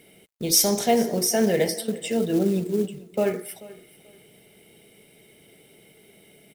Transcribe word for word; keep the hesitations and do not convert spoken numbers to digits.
Il s'entraîne au sein de la structure de haut niveau du Pôle France.